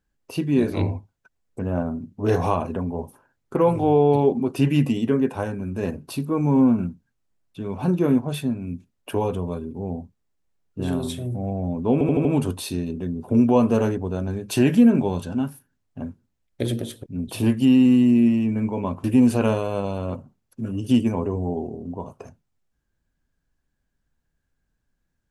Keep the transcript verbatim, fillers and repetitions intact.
음, 티비에서 그냥 외화 이런 거 그런 음, 거 뭐 디비디 이런 게 다였는데 지금은 지금 환경이 훨씬 좋아져가지고 그치, 그냥 그치. 어 너무 너무 좋지. 이렇게 공부한다라기보다는 즐기는 거잖아. 그냥, 그치, 그치, 음, 그치. 즐기는 것만 즐기는 사람은 이기기는 어려운 것 같아.